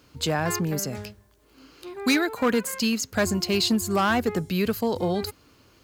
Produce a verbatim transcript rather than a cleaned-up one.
Jazz music. We recorded Steve's presentations live at the beautiful old